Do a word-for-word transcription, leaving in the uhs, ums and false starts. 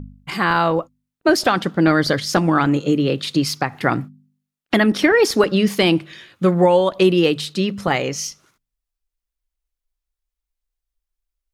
how most entrepreneurs are somewhere on the A D H D spectrum. And I'm curious what you think the role A D H D plays